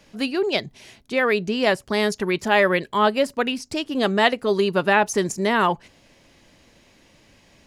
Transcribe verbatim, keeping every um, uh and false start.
The union. Jerry Diaz plans to retire in August, but he's taking a medical leave of absence now.